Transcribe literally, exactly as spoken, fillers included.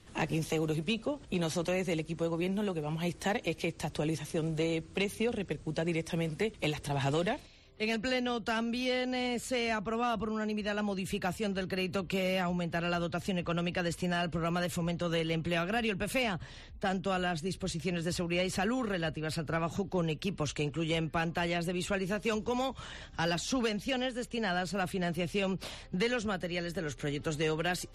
a quince euros y pico, y nosotros desde el equipo de gobierno lo que vamos a instar es que esta actualización de precios repercuta directamente en las trabajadoras. En el Pleno también eh, se aprobaba por unanimidad la modificación del crédito que aumentará la dotación económica destinada al programa de fomento del empleo agrario, el P F E A, tanto a las disposiciones de seguridad y salud relativas al trabajo con equipos que incluyen pantallas de visualización, como a las subvenciones destinadas a la financiación de los materiales de los proyectos de obras